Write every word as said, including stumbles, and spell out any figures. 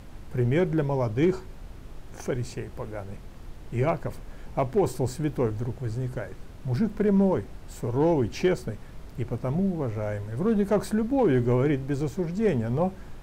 Пример для молодых, фарисей поганый. Иаков, апостол святой, вдруг возникает. Мужик прямой, суровый, честный и потому уважаемый. Вроде как с любовью говорит без осуждения, но